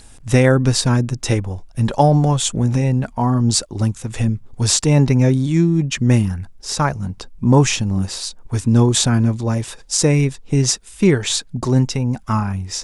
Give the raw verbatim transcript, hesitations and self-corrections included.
There beside the table, and almost within arm's length of him, was standing a huge man, silent, motionless, with no sign of life save his fierce, glinting eyes.